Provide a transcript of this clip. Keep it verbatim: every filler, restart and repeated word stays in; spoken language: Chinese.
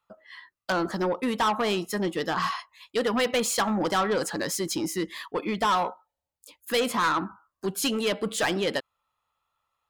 嗯、呃，可能我遇到会真的觉得有点会被消磨掉热忱的事情，是我遇到非常不敬业不专业的